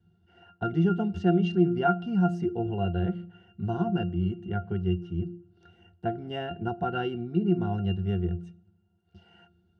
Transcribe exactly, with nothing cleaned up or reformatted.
A když o tom přemýšlím, v jakých asi ohledech máme být jako děti, tak mě napadají minimálně dvě věci.